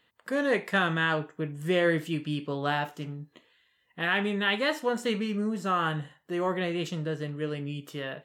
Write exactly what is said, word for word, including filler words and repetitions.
gonna come out with very few people left. And, and I mean, I guess once they beat Muzan, the organization doesn't really need to